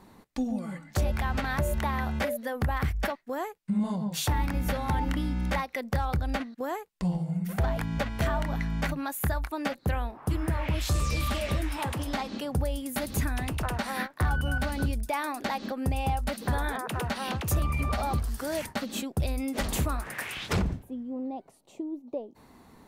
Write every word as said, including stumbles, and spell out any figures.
board. Check out my style, is the rock of what? Mo. Shine is on me like a dog on a what? Bone. Fight the power, put myself on the throne. You know when shit is getting heavy like it weighs a ton. uh-huh. I will run you down like a marathon. uh-huh. Tape you up good, put you in the trunk. See you next Tuesday.